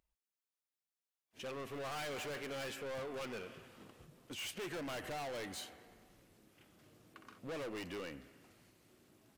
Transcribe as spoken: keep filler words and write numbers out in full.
Gentleman from Ohio is recognized for one minute. Mister Speaker, my colleagues, what are we doing?